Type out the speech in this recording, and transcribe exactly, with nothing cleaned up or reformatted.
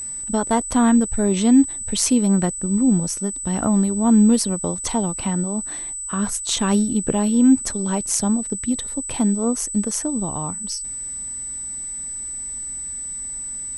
About that time the Persian, perceiving that the room was lit by only one miserable tallow candle, asked Shahi Ibrahim to light some of the beautiful candles in the silver arms.